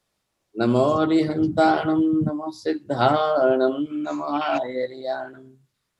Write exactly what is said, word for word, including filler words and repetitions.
नमो रिहंताणं नमो सिद्धाणं नमो आयर्याणं